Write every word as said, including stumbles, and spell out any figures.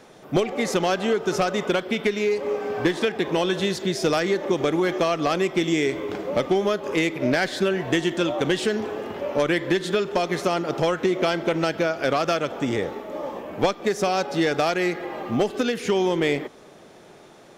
मुल्क की समाजी और इक़्तिसादी तरक्की के लिए डिजिटल टेक्नोलॉजीज़ की सलाहियत को बरूए कार लाने के लिए हुकूमत एक नेशनल डिजिटल कमीशन और एक डिजिटल पाकिस्तान अथॉरिटी कायम करने का इरादा रखती है। वक्त के साथ ये अदारे मुख्तलिफ शोबों में